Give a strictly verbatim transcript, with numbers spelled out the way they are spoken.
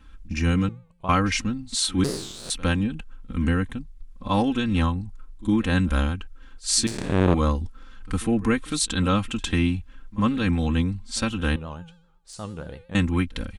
German, Irishman, Swiss, Spaniard, American, old and young, good and bad, sick and well, before breakfast and after tea, Monday morning, Saturday night, Sunday and weekday.